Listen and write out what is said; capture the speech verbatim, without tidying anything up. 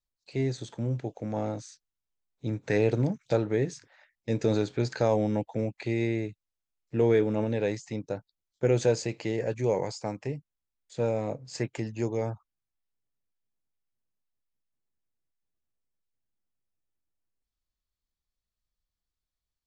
que eso es como un poco más interno, tal vez. Entonces, pues cada uno como que lo ve de una manera distinta. Pero, o sea, sé que ayuda bastante. O sea, sé que el yoga,